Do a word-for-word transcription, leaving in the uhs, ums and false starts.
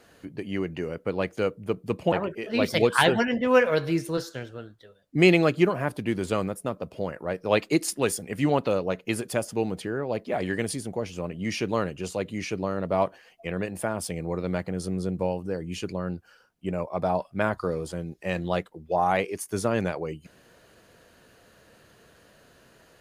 that you would do it, but like the the the point, would, it, like what's I the, wouldn't do it, or these listeners wouldn't do it. Meaning, like you don't have to do the zone. That's not the point, right? Like it's listen. If you want the like, is it testable material? Like, yeah, you're going to see some questions on it. You should learn it, just like you should learn about intermittent fasting and what are the mechanisms involved there. You should learn, you know, about macros and and like why it's designed that way.